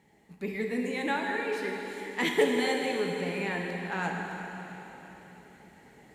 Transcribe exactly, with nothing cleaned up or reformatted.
bigger than the inauguration. And then they were banned. Uh,